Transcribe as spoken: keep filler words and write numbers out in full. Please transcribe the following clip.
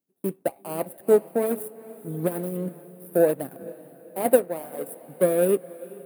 keep the obstacle course running for them. Otherwise, they